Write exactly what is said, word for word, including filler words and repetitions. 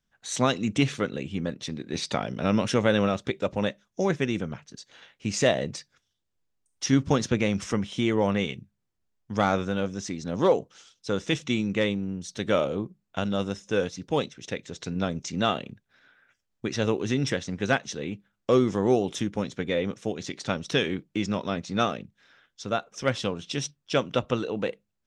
slightly differently, he mentioned at this time, and I'm not sure if anyone else picked up on it or if it even matters. He said two points per game from here on in rather than over the season overall. So fifteen games to go, another thirty points, which takes us to ninety-nine, which I thought was interesting because actually overall two points per game at forty-six times two is not ninety-nine. So that threshold has just jumped up a little bit